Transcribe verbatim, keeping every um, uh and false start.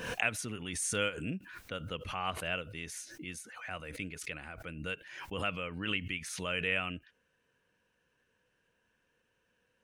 absolutely certain that the path out of this is how they think it's going to happen, that we'll have a really big slowdown